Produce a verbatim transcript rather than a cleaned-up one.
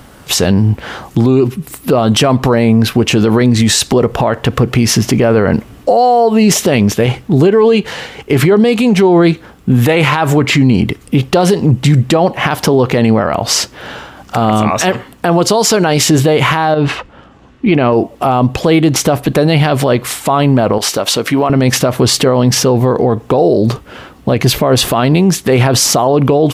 and loop, uh, jump rings, which are the rings you split apart to put pieces together, and all these things. They literally, if you're making jewelry, they have what you need. It doesn't, you don't have to look anywhere else. Um, That's awesome. And, and what's also nice is they have, you know, um, plated stuff, but then they have like fine metal stuff. So if you want to make stuff with sterling silver or gold, like as far as findings, they have solid gold